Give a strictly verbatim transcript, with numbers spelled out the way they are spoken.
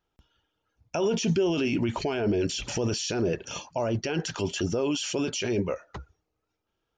Eligibility requirements for the Senate are identical to those for the chamber.